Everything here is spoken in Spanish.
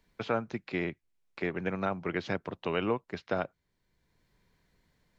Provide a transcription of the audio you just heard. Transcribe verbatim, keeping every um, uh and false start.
restaurante que, que venden una hamburguesa de Portobelo que está